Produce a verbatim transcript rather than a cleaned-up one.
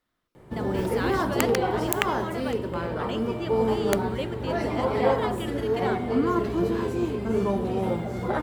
நம்முடைய சாஸ்வத் நுழைவுத் தேர்வில் எடுத்திருக்கிறான்.